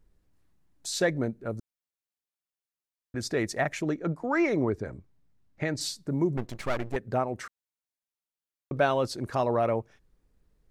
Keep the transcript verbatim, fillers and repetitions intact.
segment of the United States actually agreeing with him. Hence the movement to try to get Donald Trump ballots in Colorado